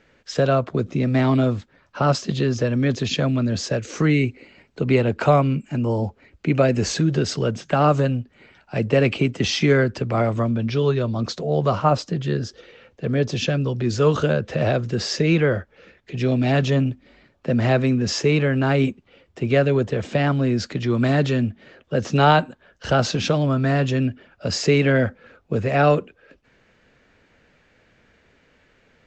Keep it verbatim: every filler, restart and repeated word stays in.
set up with the amount of hostages that Amir Hashem, when they're set free, they'll be able to come and they'll be by the Suda. So let's daven. I dedicate the shir to Bar Avram ben Julia amongst all the hostages. That Amir Hashem, they'll be zocha to have the Seder. Could you imagine them having the Seder night together with their families? Could you imagine? Let's not, chas v'shalom, imagine a Seder without